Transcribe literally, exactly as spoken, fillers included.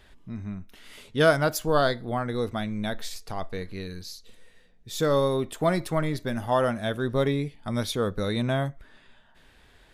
Mm-hmm. Yeah, and that's where I wanted to go with my next topic is, so twenty twenty has been hard on everybody unless you're a billionaire.